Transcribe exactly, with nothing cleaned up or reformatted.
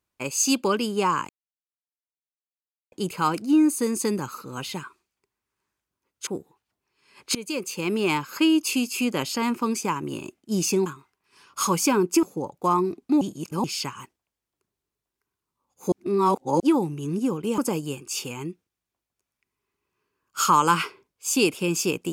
在西伯利亚一条阴森森的河上，处只见前面黑黢黢的山峰下面一星亮，好像就火光蓦一闪，火又明又亮，就在眼前。好了，谢天谢地，